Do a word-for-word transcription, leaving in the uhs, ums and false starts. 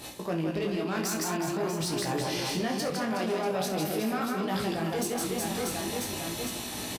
Con el premio Max a mejor musical, Nacho Cano ha llevado hasta el FEMA una gigantesca